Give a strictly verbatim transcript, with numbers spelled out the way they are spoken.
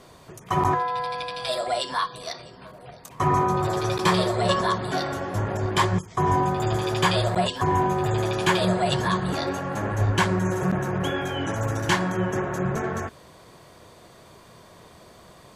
eight oh eight Mafia. eight oh eight Mafia. eight oh eight Mafia. eight oh eight Mafia.